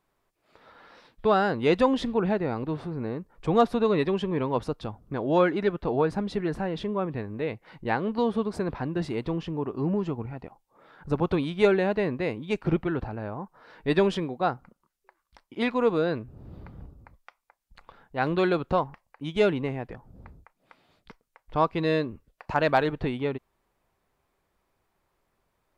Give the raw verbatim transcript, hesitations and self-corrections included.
또한 예정신고를 해야 돼요. 양도소득은. 종합소득은 예정신고 이런 거 없었죠. 그냥 오월 일일부터 오월 삼십일 사이에 신고하면 되는데 양도소득세는 반드시 예정신고를 의무적으로 해야 돼요. 그래서 보통 이 개월 내에 해야 되는데 이게 그룹별로 달라요. 예정신고가 일 그룹은 양도일로부터 이 개월 이내에 해야 돼요. 정확히는 달의 말일부터 이 개월